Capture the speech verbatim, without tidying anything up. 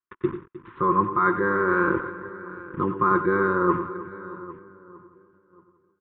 O pessoal não paga, não paga